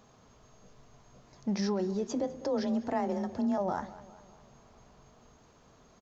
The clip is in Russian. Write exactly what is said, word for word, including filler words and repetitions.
джой я тебя тоже неправильно поняла